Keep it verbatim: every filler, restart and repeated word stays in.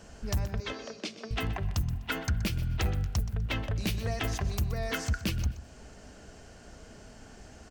He lets me rest.